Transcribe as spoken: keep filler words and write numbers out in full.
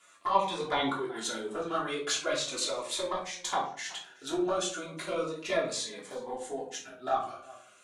After the banquet was over, Murray expressed herself so much touched as almost to incur the jealousy of her more fortunate lover.